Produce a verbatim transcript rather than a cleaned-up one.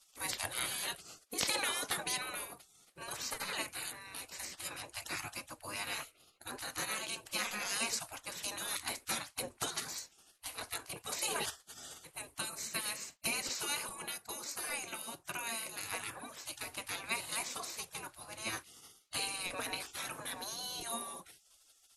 pues ganar. Y si no, también uno no sale tan excesivamente caro que tú pudieras contratar a alguien que haga eso, porque si no, estar en todas es bastante imposible. Entonces, eso es una cosa y lo otro es la, la música, que tal vez eso sí que lo podría eh, manejar un amigo